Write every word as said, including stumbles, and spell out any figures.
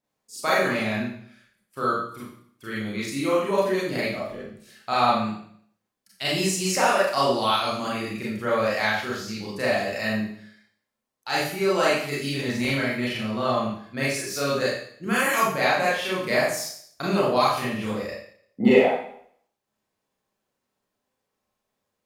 Spider-Man for th- three movies. You don't do all three of them? Yeah, you do all three of them. Um, and he's he's got like a lot of money that he can throw at Ash versus Evil Dead, and I feel like that even his name recognition alone makes it so that no matter how bad that show gets, I'm gonna watch and enjoy it. Yeah.